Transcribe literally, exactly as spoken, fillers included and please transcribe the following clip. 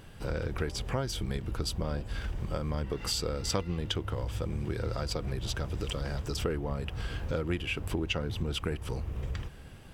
a great surprise for me, because my uh, my books uh, suddenly took off, and we, uh, I suddenly discovered that I had this very wide uh, readership, for which I was most grateful.